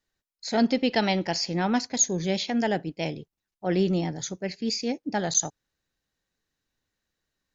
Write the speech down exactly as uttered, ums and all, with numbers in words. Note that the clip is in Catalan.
Són típicament carcinomes que sorgeixen de l'epiteli o línia de superfície de la zona.